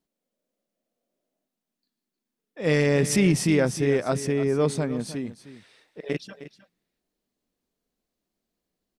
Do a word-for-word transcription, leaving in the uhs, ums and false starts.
Eh, sí, sí, hace, hace dos años, sí. Eh, yo-